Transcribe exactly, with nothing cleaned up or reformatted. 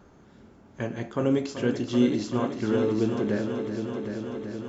An economic strategy is not irrelevant to them.